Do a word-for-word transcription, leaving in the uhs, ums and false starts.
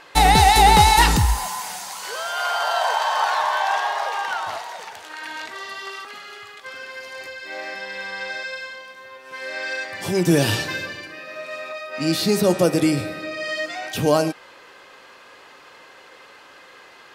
홍두야, 이 신사 오빠들이 좋아하는